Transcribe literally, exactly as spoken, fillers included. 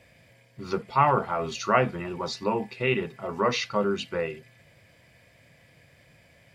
The powerhouse driving it was located at Rushcutters Bay.